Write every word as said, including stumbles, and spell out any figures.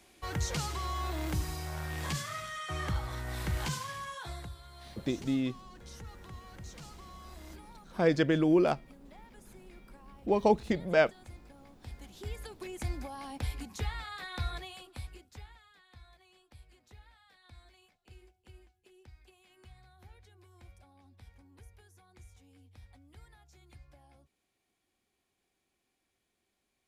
ติดีใครจะไปรู้ล่ะว่าเขาคิดแบบ